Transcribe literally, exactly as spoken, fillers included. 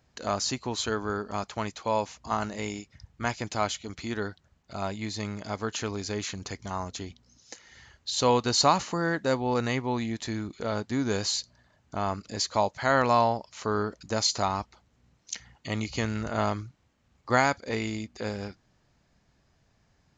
uh, S Q L Server uh, twenty twelve on a Macintosh computer uh, using a virtualization technology. So the software that will enable you to uh, do this um, is called Parallel for Desktop, and you can um, grab a, a